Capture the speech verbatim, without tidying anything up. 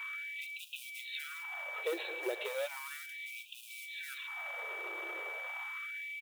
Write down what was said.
es la que da